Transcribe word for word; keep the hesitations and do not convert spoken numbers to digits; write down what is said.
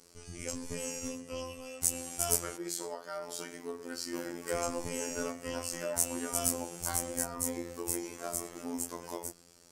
Yo no permiso acá, no soy el presidente, no miente la financiación, apoyando a mi amigo dominicano punto com.